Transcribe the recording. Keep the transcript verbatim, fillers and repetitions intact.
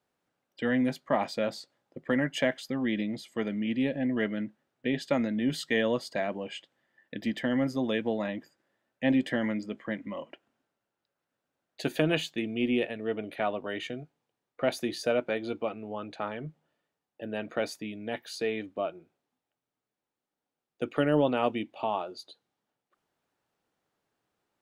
During this process, the printer checks the readings for the media and ribbon based on the new scale established. It determines the label length and determines the print mode. To finish the media and ribbon calibration, press the Setup Exit button one time and then press the Next Save button. The printer will now be paused.